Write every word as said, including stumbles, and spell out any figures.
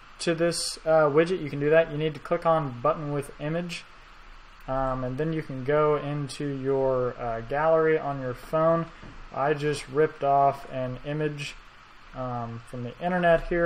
to this uh, widget, you can do that. You need to click on button with image, um, and then you can go into your uh, gallery on your phone. I just ripped off an image um, from the internet here.